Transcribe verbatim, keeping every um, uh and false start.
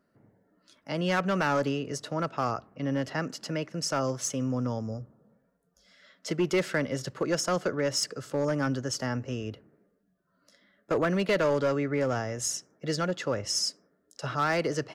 Any abnormality is torn apart in an attempt to make themselves seem more normal. To be different is to put yourself at risk of falling under the stampede. But when we get older, we realize it is not a choice. To hide is a